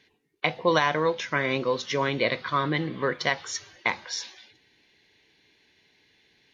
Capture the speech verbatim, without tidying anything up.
Equilateral triangles joined at a common vertex "x".